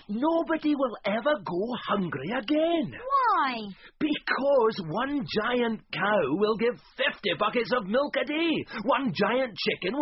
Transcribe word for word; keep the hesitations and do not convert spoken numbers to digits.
Nobody will ever go hungry again. Why? Because one giant cow will give fifty buckets of milk a day. One giant chicken